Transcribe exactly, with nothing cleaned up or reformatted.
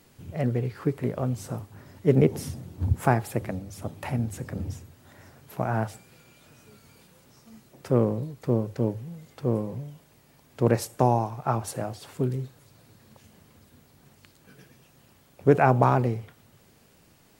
and very quickly also. It needs five seconds or ten seconds for us to to to to to restore ourselves fully with our body.